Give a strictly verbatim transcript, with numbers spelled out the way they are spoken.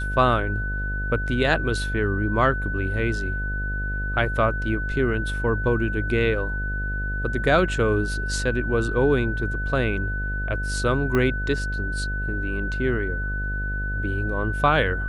fine, but the atmosphere remarkably hazy. I thought the appearance foreboded a gale, but the gauchos said it was owing to the plane, at some great distance in the interior, being on fire.